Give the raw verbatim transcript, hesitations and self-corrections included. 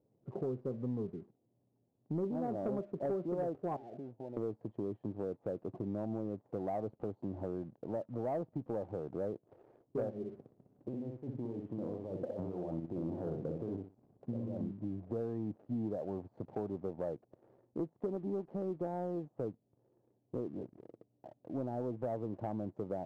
the course of the movie. Maybe not know. so much the course of the like plot. This is one of those situations where it's like, okay, normally it's the loudest person heard, the loudest people are heard, right? But right. in this situation, it was like everyone being heard. Like there's again, these very few that were supportive of like, it's gonna be okay, guys. Like, it, it, when I was browsing comments of that